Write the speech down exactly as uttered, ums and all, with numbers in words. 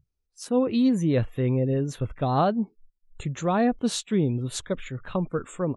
So easy a thing it is with God to dry up the streams of Scripture comfort from